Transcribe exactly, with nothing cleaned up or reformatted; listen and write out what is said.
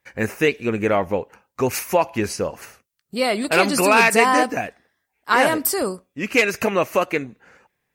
and think you're going to get our vote. Go fuck yourself. Yeah, you can't just do a dab. And I'm glad they did that. I yeah. am too. You can't just come to fucking